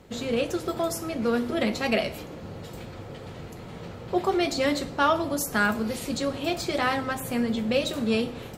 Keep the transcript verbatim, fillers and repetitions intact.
os direitos do consumidor durante a greve. O comediante Paulo Gustavo decidiu retirar uma cena de beijo gay